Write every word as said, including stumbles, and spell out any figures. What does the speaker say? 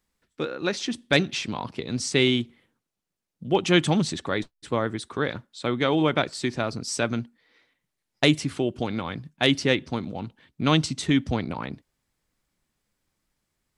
But let's just benchmark it and see what Joe Thomas's grades were over his career. So we go all the way back to two thousand seven, eighty-four point nine, eighty-eight point one, ninety-two point nine.